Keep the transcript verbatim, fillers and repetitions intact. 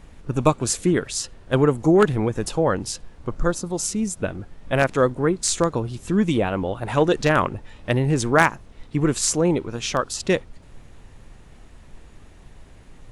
But the buck was fierce, and would have gored him with its horns, but Percival seized them, and after a great struggle he threw the animal and held it down, and in his wrath he would have slain it with a sharp stick.